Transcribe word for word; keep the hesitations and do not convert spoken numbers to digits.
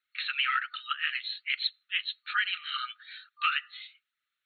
is in the article, and it's it's it's pretty long, but